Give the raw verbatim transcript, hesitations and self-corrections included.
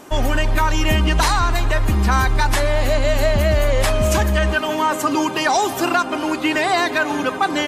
ਹੁਣ ਕਾਲੀ ਰੇਂਜ ਦਾ ਰਹਿੰਦੇ ਪਿੱਛਾ ਕਰਦੇ ਸੱਚੇ ਦਿਲੋਂ ਆ ਸਲੂਟ ਉਸ ਰੱਬ ਨੂੰ ਜਿਹਨੇ ਗਰੂਰ ਪੰਨੇ